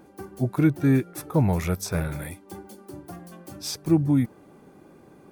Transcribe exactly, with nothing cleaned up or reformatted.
ukryty w komorze celnej. Spróbuj